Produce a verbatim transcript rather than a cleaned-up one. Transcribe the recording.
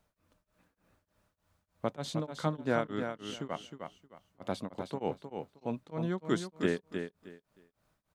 私の神である主は私のことを本当によく知って